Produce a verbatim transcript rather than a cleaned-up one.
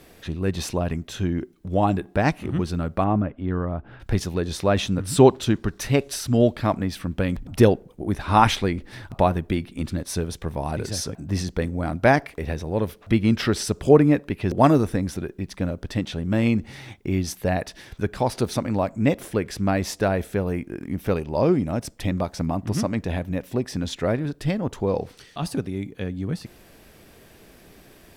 actually legislating to wind it back. Mm-hmm. It was an Obama-era piece of legislation that mm-hmm. sought to protect small companies from being dealt with harshly by the big internet service providers. Exactly. This is being wound back. It has a lot of big interests supporting it, because one of the things that it's going to potentially mean is that the cost of something like Netflix may stay fairly fairly low. You know, it's ten bucks a month mm-hmm. or something to have Netflix in Australia. Is it ten or twelve? I still got the uh, U S